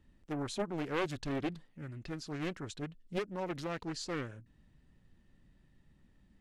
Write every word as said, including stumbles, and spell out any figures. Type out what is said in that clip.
They were certainly agitated and intensely interested, yet not exactly sad.